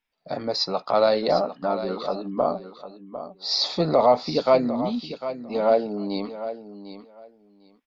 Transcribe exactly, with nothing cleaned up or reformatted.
Ama s leqraya neɣ di lxedma, ssfel ɣef yiɣallen-ik d yiɣallen-im.